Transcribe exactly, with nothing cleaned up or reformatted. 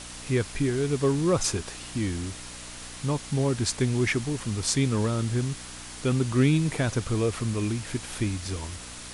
He appeared of a russet hue, not more distinguishable from the scene around him than the green caterpillar from the leaf it feeds on.